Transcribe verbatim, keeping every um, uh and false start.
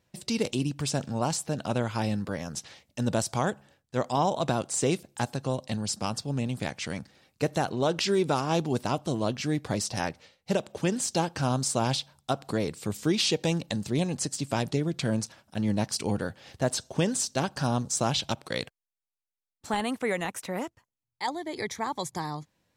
fifty to eighty percent less than other high-end brands. And the best part? They're all about safe, ethical, and responsible manufacturing. Get that luxury vibe without the luxury price tag. Hit up quince.com slash upgrade for free shipping and three sixty-five day returns on your next order. That's quince.com slash upgrade. Planning for your next trip? Elevate your travel style